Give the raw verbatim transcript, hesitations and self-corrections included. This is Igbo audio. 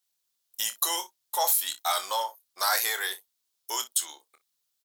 iko kọfị anọ n'ahịrị otu